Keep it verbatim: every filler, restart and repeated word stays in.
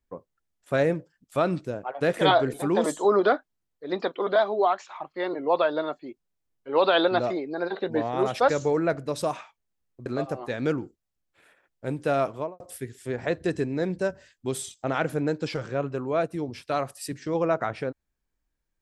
فاهم؟ فانت داخل بالفلوس. اللي انت بتقوله ده اللي انت بتقوله ده هو عكس حرفيا الوضع اللي انا فيه. الوضع اللي انا لا. فيه ان انا داخل بالفلوس بس. عشان كده بقول لك ده صح اللي آه. انت بتعمله. انت غلط في في حته ان انت بص، انا عارف ان انت شغال دلوقتي ومش هتعرف تسيب شغلك عشان